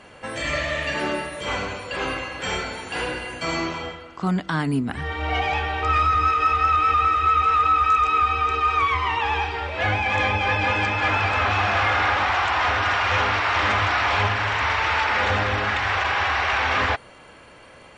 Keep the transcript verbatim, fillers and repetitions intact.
Con anima.